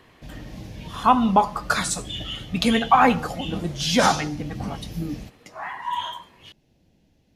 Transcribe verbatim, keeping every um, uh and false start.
Hambach Castle became an icon of the German democratic movement.